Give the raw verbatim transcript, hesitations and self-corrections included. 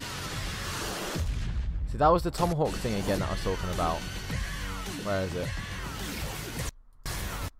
See, that was the Tomahawk thing again that I was talking about. Where is it?